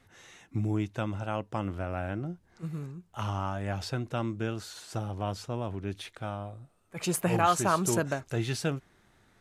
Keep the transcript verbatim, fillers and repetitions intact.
Můj tam hrál pan Velen mm-hmm. a já jsem tam byl za Václava Hudečka. Takže jste hrál sám sebe. Takže jsem